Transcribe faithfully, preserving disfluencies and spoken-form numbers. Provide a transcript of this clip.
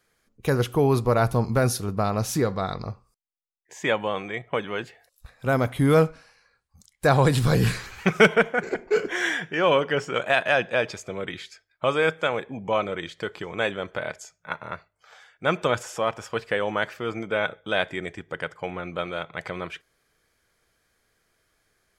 kedves co-host barátom benszülött Bálna. Szia, Bálna! Szia, Bandi! Hogy vagy? Remekül. Te hogy vagy? Jó, köszönöm. El, el, elcsesztem a rist. Hazajöttem, hogy ú, barna rizs, tök jó, negyven perc. Uh-uh. Nem tudom ezt a szart, ezt hogy kell jól megfőzni, de lehet írni tippeket kommentben, de nekem nem